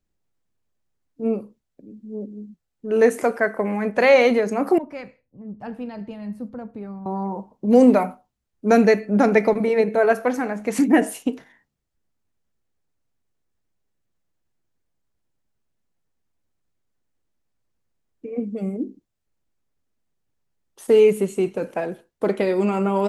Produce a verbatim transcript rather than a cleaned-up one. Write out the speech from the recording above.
mm, mm, les toca como entre ellos, ¿no? Como que mm, al final tienen su propio mundo donde, donde conviven todas las personas que son así. Ujú. Sí, sí, sí, total. Porque uno no